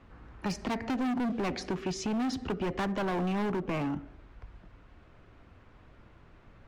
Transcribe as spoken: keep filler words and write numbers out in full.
Es tracta d'un complex d'oficines propietat de la Unió Europea.